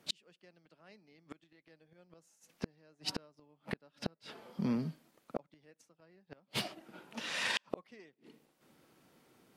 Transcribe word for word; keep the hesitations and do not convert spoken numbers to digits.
die ich euch gerne mit reinnehmen. Würdet ihr gerne hören, was der Herr sich da so gedacht hat? Mhm. Auch die Hetzerreihe, ja. Okay.